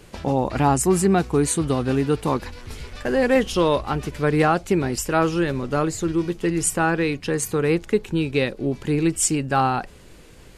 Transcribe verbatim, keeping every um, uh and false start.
o razlozima koji su doveli do toga. Kada je reč o antikvarijatima, istražujemo da li su ljubitelji stare i često retke knjige u prilici da